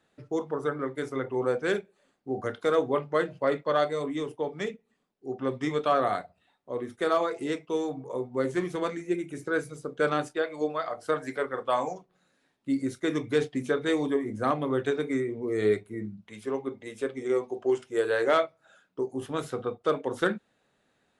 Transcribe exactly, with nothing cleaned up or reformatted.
Four percent लड़के select हो रहे थे वो घटकर अब वन पॉइंट फाइव पर आ गए और ये उसको अपनी उपलब्धि बता रहा है। और इसके अलावा एक तो वैसे भी समझ लीजिए कि किस तरह से सत्यानाश किया कि वो मैं अक्सर जिक्र करता हूँ कि इसके जो गेस्ट टीचर थे वो जो एग्जाम में बैठे थे कि, कि टीचरों को टीचर की जगह उनको पोस्ट किया जाएगा, तो उसमें सतहत्तर परसेंट